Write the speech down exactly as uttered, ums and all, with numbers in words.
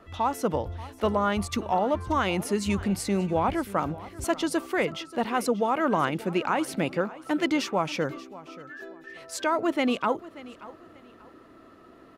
possible. The lines to all appliances you consume water from, such as a fridge that has a water line for the ice maker and the dishwasher. Start with any out